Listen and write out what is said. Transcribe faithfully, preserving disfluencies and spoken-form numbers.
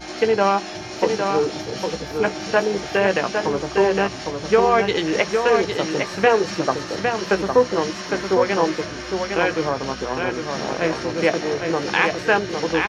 idag. Idag. Släppte inte den konversationen. Jag är ju extra utsatt för svensk debatt. För så fort någon frågar någonting, när du hör dem att jag har någon accent och då